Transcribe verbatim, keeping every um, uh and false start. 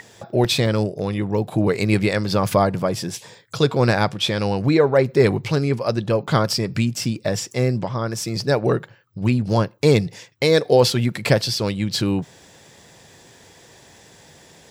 or channel on your Roku or any of your Amazon Fire devices. Click on the Apple channel, and we are right there with plenty of other dope content. B T S N, Behind the Scenes Network. We want in. And also, you can catch us on YouTube.